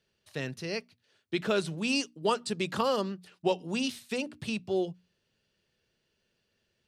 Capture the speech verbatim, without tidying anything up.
authentic because we want to become what we think people